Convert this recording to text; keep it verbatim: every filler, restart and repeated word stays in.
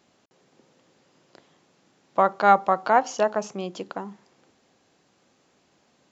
пока пока вся косметика